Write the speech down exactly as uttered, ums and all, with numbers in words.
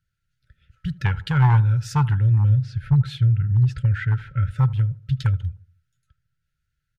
Peter Caruana cède le lendemain ses fonctions de ministre en chef à Fabian Picardo.